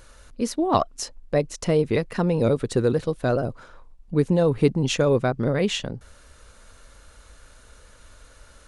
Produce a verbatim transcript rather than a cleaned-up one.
"Is what?" begged Tavia, coming over to the little fellow with no hidden show of admiration.